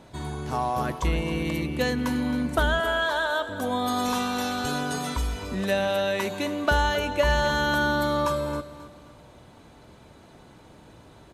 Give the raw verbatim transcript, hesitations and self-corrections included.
Thọ trì kinh pháp hoa, lời kinh bay cao.